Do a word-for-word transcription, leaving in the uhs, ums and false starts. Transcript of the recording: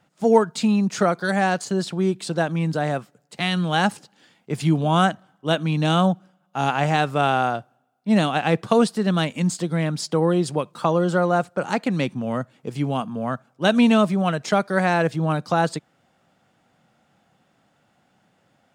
fourteen trucker hats this week, so that means I have ten left. If you want, let me know. Uh, I have, uh, you know, I, I posted in my Instagram stories what colors are left, but I can make more if you want more. Let me know if you want a trucker hat, if you want a classic